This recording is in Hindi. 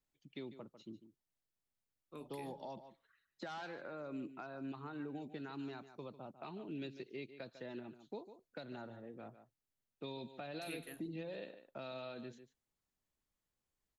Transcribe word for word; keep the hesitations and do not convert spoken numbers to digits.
के ऊपर थी। तो okay. चार महान लोगों के नाम मैं आपको बताता हूँ, उनमें से एक का चयन आपको करना रहेगा। तो पहला व्यक्ति है, है जिस